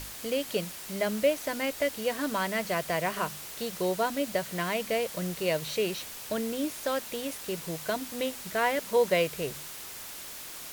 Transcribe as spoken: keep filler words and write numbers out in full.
लेकिन लंबे समय तक यह माना जाता रहा कि गोवा में दफनाए गए उनके अवशेष उन्नीस सौ तीस के भूकंप में गायब हो गए थे।